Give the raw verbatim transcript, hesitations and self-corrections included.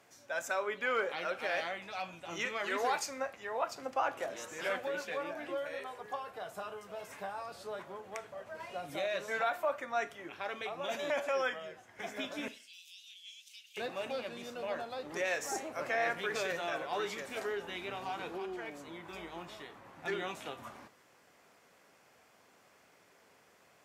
That's how we do it. I, okay. I already know. I'm, I'm you, doing my you're research. watching the You're watching the podcast, yes, dude. I appreciate what, what are we learning on the podcast? How to invest cash? Like what? what that's yes, dude. I fucking like you. How to make money? I like you. He's teaching. Make money and be smart. Yes. Okay, I appreciate because, that. Um, all the YouTubers, they get a lot of contracts, and you're doing your own shit. I mean, your own stuff.